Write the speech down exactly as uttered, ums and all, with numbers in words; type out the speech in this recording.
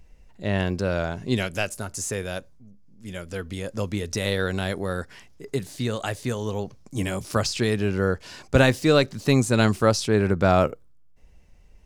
And, uh, you know, that's not to say that, you know, there be a, there'll be a day or a night where it feel, I feel a little, you know, frustrated or, but I feel like the things that I'm frustrated about